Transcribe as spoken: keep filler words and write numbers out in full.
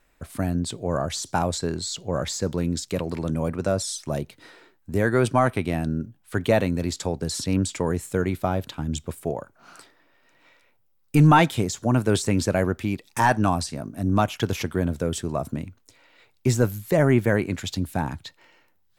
our friends or our spouses or our siblings get a little annoyed with us, like, there goes Mark again, forgetting that he's told this same story thirty-five times before. In my case, one of those things that I repeat ad nauseum, and much to the chagrin of those who love me, is the very, very interesting fact